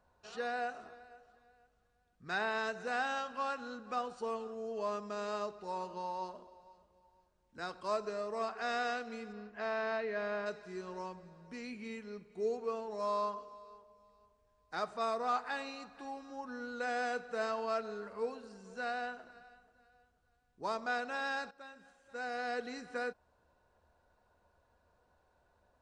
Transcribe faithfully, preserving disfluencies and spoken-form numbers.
ما زاغ البصر وما طغى لقد رأى من آيات ربه الكبرى أفرأيتم اللات والعزى ومناة الثالثة